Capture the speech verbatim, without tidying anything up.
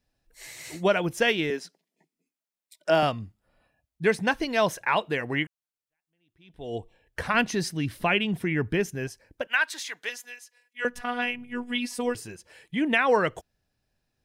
what I would say is, um, there's nothing else out there where you're many people consciously fighting for your business, but not just your business, your time, your resources. You now are a